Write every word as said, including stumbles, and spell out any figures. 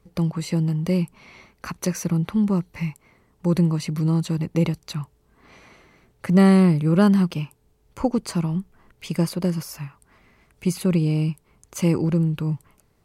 했던 곳이었는데 갑작스런 통보 앞에 모든 것이 무너져 내렸죠. 그날 요란하게 폭우처럼 비가 쏟아졌어요. 빗소리에 제 울음도